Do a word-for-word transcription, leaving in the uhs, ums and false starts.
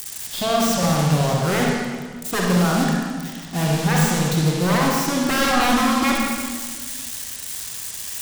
"Yes, my daughter," said the monk, and listened to the voice of my little